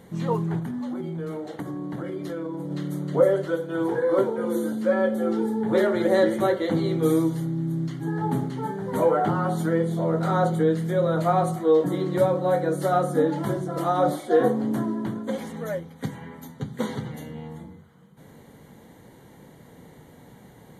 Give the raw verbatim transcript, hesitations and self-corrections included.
Children, we knew, we knew. Where's the new? Good news and bad news. Weary heads like an emu. Or an ostrich. Or an ostrich. Feeling hostile. Eat you up like a sausage. This is our shit. Right.